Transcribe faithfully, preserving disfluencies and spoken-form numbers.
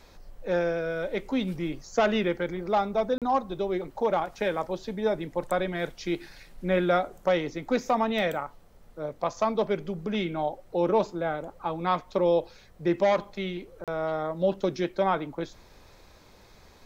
eh, e quindi salire per l'Irlanda del Nord, dove ancora c'è la possibilità di importare merci nel paese. In questa maniera, eh, passando per Dublino o Rosslare, a un altro dei porti eh, molto gettonati in questo